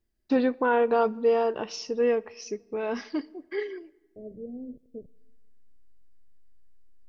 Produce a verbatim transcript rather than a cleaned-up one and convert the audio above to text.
Çocuklar Gabriel aşırı yakışıklı. Ya benim